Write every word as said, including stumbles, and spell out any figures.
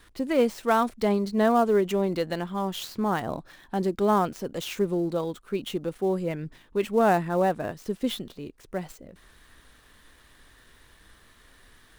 To this Ralph deigned no other rejoinder than a harsh smile, and a glance at the shrivelled old creature before him, which were, however, sufficiently expressive.